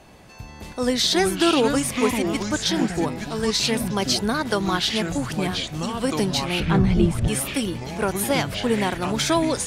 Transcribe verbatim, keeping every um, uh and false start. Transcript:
Лише здоровий спосіб відпочинку, лише смачна домашня кухня і витончений англійський стиль. Про це в кулінарному шоу